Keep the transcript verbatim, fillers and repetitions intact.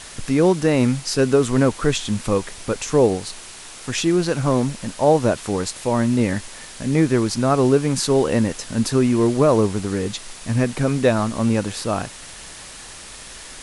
But the old dame said those were no Christian folk, but trolls, for she was at home in all that forest far and near, and knew there was not a living soul in it until you were well over the ridge, and had come down on the other side.